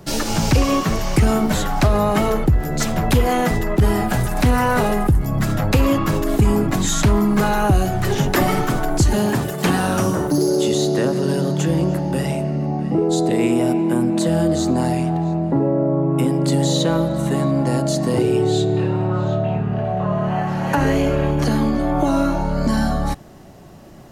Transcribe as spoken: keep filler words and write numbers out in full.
It comes all together now. It feels so much better now. Just have a little drink, babe. Stay up and turn this night into something that stays. I don't